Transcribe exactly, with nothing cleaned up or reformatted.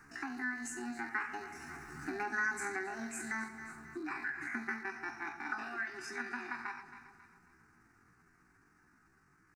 I know he seems like I can, the midlines and the lakes and that. No. Boring,